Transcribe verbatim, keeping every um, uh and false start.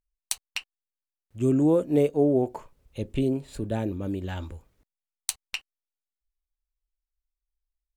Jo-Luo ne owuok e piny Sudan ma milambo.